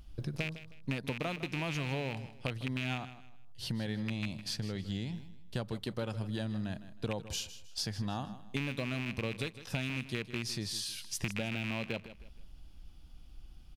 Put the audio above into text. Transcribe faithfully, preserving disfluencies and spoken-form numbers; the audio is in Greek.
Ναι, το brand που ετοιμάζω εγώ θα βγει μια χειμερινή συλλογή και από εκεί πέρα θα βγαίνουν drops συχνά. Είναι το νέο μου project, θα είναι και επίσης στην πένα, ενώ ότι